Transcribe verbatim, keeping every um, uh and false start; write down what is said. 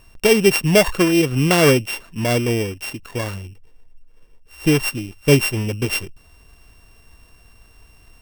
Go this mockery of marriage, my lord, she cried, fiercely facing the bishop.